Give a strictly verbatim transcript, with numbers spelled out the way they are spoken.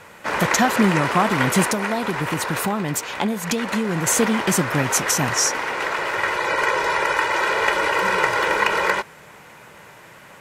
The tough New York audience is delighted with his performance, and his debut in the city is a great success.